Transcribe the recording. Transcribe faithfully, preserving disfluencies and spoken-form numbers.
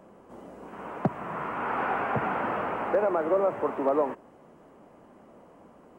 Ven a McDonald's por tu balón.